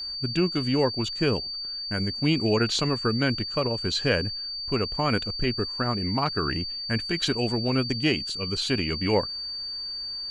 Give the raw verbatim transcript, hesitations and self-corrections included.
The Duke of York was killed, and the Queen ordered some of her men to cut off his head, put upon it a paper crown in mockery, and fix it over one of the gates of the city of York.